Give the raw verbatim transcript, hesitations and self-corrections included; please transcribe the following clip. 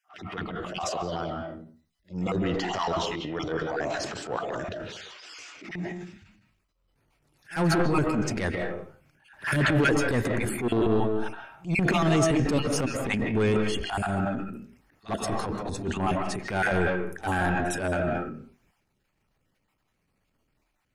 um, maybe technology where there was beforehand. How is it working together? How do you work together before you guys had done something which um, lots of couples would like to go and um,